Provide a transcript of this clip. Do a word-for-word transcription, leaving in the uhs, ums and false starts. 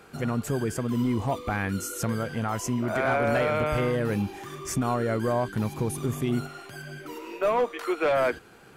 Been on tour with some of the new hot bands. Some of the, you know, I've seen you do that with Late of the Pier and Scenario Rock, and of course Uffie. No, because uh,